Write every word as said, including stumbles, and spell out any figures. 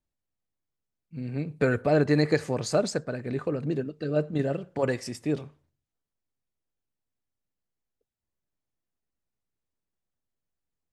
Ujú. Pero el padre tiene que esforzarse para que el hijo lo admire, no te va a admirar por existir.